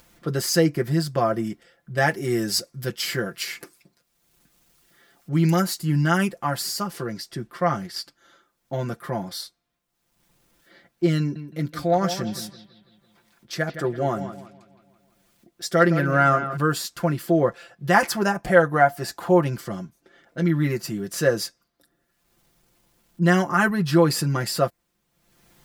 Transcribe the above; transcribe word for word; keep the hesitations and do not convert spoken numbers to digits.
for the sake of his body, that is, the church. We must unite our sufferings to Christ on the cross. In, in Colossians chapter one, starting in around verse twenty-four, that's where that paragraph is quoting from. Let me read it to you. It says, "Now I rejoice in my suffering,